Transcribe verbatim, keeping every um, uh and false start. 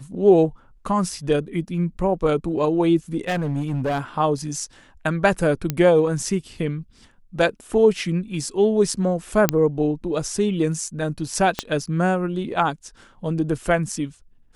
war considered it improper to await the enemy in their houses, and better to go and seek him, that fortune is always more favorable to assailants than to such as merely act on the defensive.